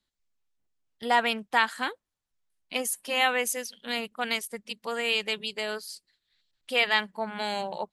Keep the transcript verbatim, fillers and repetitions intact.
La ventaja es que a veces eh, con este tipo de, de videos quedan como